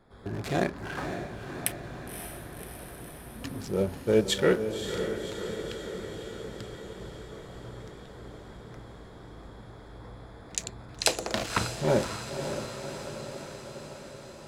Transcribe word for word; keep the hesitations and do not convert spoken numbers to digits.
Okay. There's the third screw. Right.